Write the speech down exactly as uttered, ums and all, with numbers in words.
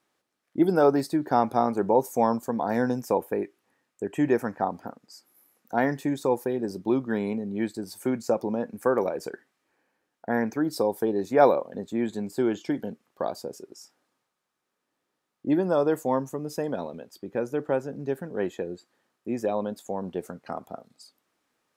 Even though these two compounds are both formed from iron and sulfate, they're two different compounds. Iron two sulfate is blue-green and used as a food supplement and fertilizer. Iron three sulfate is yellow and it's used in sewage treatment processes. Even though they're formed from the same elements, because they're present in different ratios, these elements form different compounds.